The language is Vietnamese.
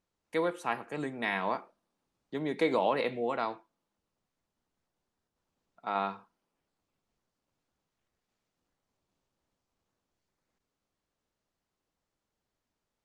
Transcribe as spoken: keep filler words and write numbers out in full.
cái website hoặc cái link nào á, giống như cái gỗ thì em mua ở đâu? À,